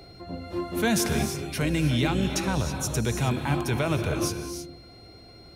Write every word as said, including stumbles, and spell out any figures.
Firstly, training young talents to become app developers.